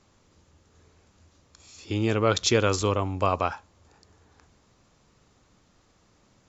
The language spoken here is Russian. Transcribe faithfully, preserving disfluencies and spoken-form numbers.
фенербахче разором баба